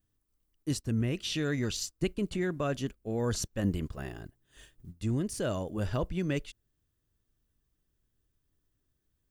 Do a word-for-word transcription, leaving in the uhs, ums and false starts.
is to make sure you're sticking to your budget or spending plan. Doing so will help you make